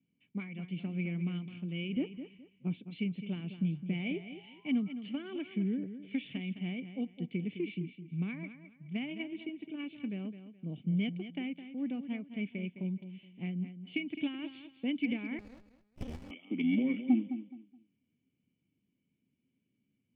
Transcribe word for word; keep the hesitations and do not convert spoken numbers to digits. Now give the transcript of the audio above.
Maar dat is alweer een maand geleden, was Sinterklaas niet bij. En om twaalf uur verschijnt hij op de televisie. Maar wij hebben Sinterklaas gebeld, nog net op tijd voordat hij op tv komt. En Sinterklaas, bent u daar? Goedemorgen.